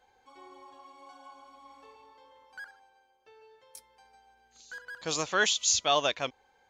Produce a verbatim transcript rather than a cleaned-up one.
Because the first spell that comes